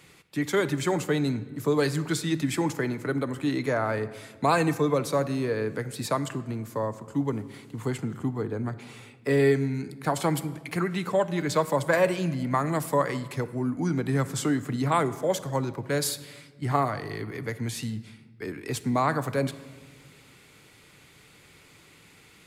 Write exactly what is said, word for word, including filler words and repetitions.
Direktør i Divisionsforeningen i fodbold. Jeg skulle sige, at Divisionsforeningen, for dem, der måske ikke er meget inde i fodbold, så er det, hvad kan man sige, sammenslutningen for, for klubberne, de professionelle klubber i Danmark. Øhm, Claus Thomsen, kan du lige kort lige ridse op for os, hvad er det egentlig, I mangler for, at I kan rulle ud med det her forsøg? Fordi I har jo forskerholdet på plads, I har, hvad kan man sige, Esben Marker fra Dansk